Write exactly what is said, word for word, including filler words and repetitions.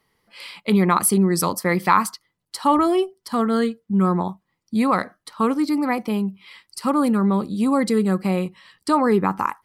and you're not seeing results very fast, totally, totally normal. You are totally doing the right thing, totally normal. You are doing okay. Don't worry about that.